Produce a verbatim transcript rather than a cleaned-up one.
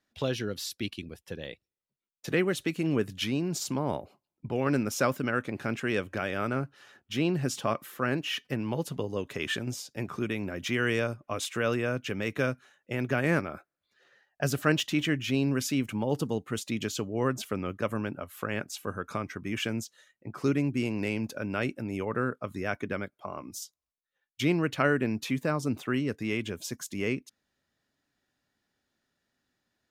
pleasure of speaking with today? Today we're speaking with Jean Small. Born in the South American country of Guyana, Jean has taught French in multiple locations, including Nigeria, Australia, Jamaica, and Guyana. As a French teacher, Jean received multiple prestigious awards from the government of France for her contributions, including being named a Knight in the Order of the Academic Palms. Jean retired in two thousand three at the age of sixty-eight.